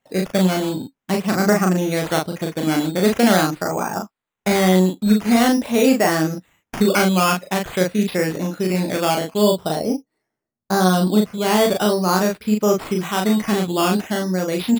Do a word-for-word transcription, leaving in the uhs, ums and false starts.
it's been running, I can't remember how many years Replica's been running, but it's been around for a while. And you can pay them to unlock extra features, including erotic roleplay, um, which led a lot of people to having kind of long-term relationships